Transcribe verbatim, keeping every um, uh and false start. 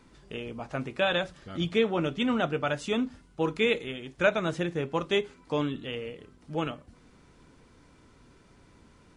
eh, bastante caras, claro. y que, bueno, tienen una preparación porque eh, tratan de hacer este deporte con, eh, bueno...